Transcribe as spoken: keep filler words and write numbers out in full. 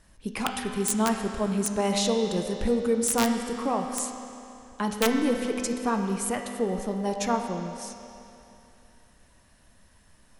He cut with his knife upon his bare shoulder the pilgrim's sign of the cross, and then the afflicted family set forth on their travels.